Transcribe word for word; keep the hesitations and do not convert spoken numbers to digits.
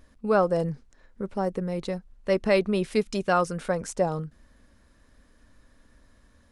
"Well then," replied the Major, "they paid me fifty thousand francs down."